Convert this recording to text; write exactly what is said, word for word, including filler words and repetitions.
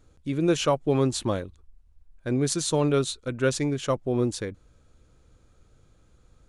Even the shopwoman smiled. And Missus Saunders, addressing the shopwoman, said,